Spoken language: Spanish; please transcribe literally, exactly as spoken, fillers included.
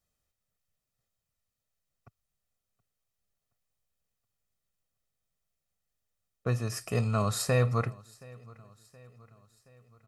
Pues es que no sé por